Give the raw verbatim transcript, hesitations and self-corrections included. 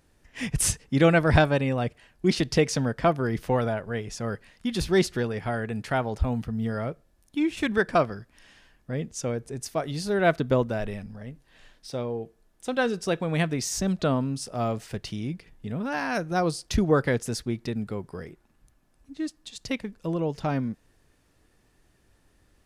It's you don't ever have any like, we should take some recovery for that race, or you just raced really hard and traveled home from Europe, you should recover, right? So it's it's you sort of have to build that in, right? So sometimes it's like when we have these symptoms of fatigue, you know, ah, that was two workouts this week, didn't go great. Just just take a, a little time.